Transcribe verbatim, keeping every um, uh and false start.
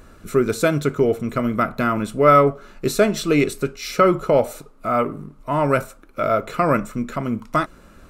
through the center core from coming back down as well. Essentially, it's the choke off uh, R F uh, current from coming back